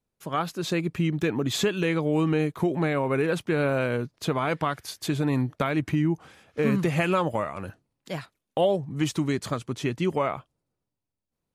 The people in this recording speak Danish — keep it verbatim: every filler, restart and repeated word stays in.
for resten af sækkepiben, den må de selv lægge råd med, komave og hvad det ellers bliver tilvejebragt til sådan en dejlig pive. Mm. Øh, det handler om rørene. Ja. Og hvis du vil transportere de rør